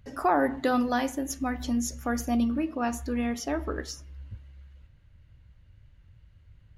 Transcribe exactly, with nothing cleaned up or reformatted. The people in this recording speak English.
The court don't license merchants for sending requests to their servers.